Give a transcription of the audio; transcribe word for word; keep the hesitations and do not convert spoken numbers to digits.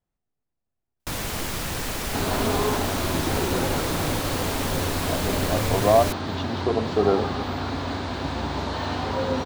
O zaman ikinci sorumu soruyorum.